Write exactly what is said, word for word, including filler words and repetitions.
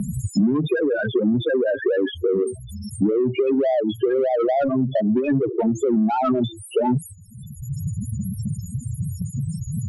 muchas gracias, muchas gracias a ustedes. Yo vi que ya ustedes hablaron también de cuántos hermanos son.